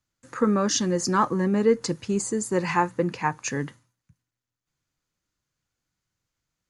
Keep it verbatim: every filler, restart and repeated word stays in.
Promotion is not limited to pieces that have been captured.